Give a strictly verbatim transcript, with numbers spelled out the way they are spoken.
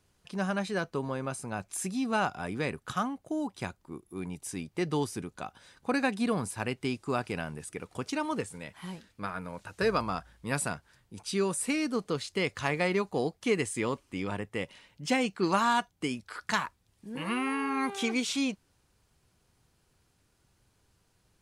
先の話だと思いますが、次はいわゆる観光客についてどうするか、これが議論されていくわけなんですけど、こちらもですね、はい、まあ、あの例えばまあ皆さん一応制度として海外旅行 OK ですよって言われて、じゃあ行くわーって行くか、うーん厳しい